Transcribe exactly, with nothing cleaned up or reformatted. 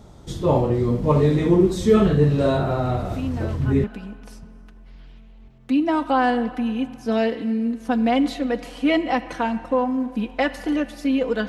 Storico, un po' l'evoluzione del... Uh, Binaural-Beats. Binaural-Beats sollten von Menschen mit Hirnerkrankungen wie Epilepsie oder